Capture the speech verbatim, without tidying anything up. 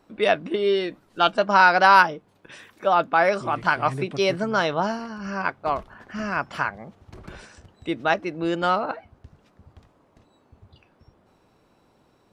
เปลี่ยนที่รัฐสภาก็ได้ก่อนไปขอถังออกซิเจนสักหน่อยว่าห้าก่อนห้าถังติดไม้ติดมือน้อย